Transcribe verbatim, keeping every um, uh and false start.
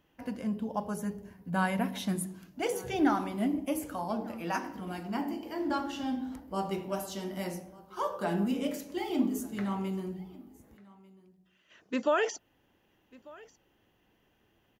in two opposite directions. This phenomenon is called the electromagnetic induction, but the question is, how can we explain this phenomenon? Before, before